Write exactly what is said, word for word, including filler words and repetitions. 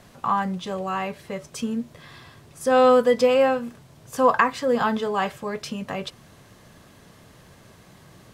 on July fifteenth. So the day of, so actually on July fourteenth, I